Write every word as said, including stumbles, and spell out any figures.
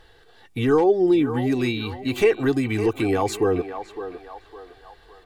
You're only really, you can't really be looking elsewhere in the